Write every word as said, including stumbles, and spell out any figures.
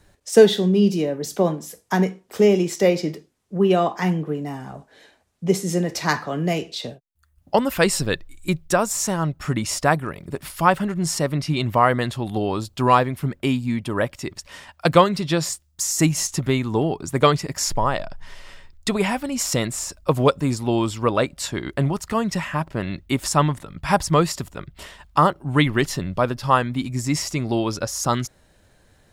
social media response, and it clearly stated, "We are angry now. This is an attack on nature." On the face of it, it does sound pretty staggering that five hundred seventy environmental laws deriving from E U directives are going to just cease to be laws. They're going to expire. Do we have any sense of what these laws relate to and what's going to happen if some of them, perhaps most of them, aren't rewritten by the time the existing laws are sunset?